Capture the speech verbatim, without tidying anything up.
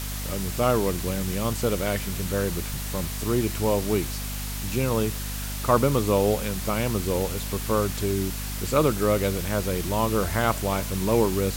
on the thyroid gland, the onset of action can vary from three to twelve weeks. Generally, carbimazole and thiamazole is preferred to this other drug as it has a longer half-life and lower risk